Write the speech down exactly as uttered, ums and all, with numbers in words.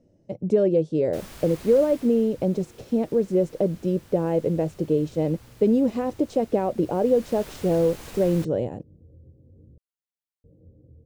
Delia here, and if you're like me and just can't resist a deep dive investigation, then you have to check out the AudioChuck show Strangeland.